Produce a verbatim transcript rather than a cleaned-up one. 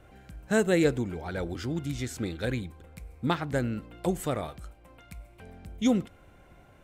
هذا يدل على وجود جسم غريب، معدن أو فراغ. يمكن